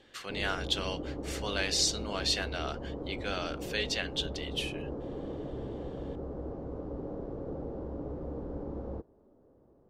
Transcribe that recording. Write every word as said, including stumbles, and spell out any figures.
福尼亚州弗雷斯诺县的一个非建制地区。